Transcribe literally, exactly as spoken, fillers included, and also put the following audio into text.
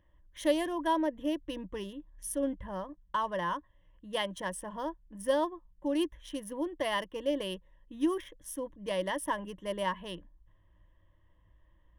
क्षयरोगामध्ये पिंपळी, सुंठ, आवळा यांच्यासह जव कुळीथ शिजवून तयार केलेले यूष सूप द्यायला सांगितलेले आहे.